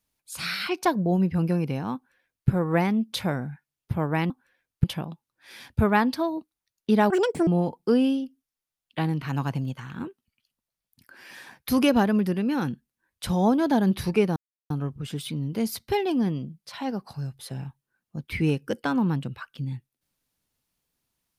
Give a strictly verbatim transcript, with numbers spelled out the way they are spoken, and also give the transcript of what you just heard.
살짝 모음이 변경이 돼요. parental, parental, parental이라고 하면 부모의라는 단어가 됩니다. 두 개 발음을 들으면 전혀 다른 두 개의 단어를 보실 수 있는데 스펠링은 차이가 거의 없어요. 뭐 뒤에 끝 단어만 좀 바뀌는.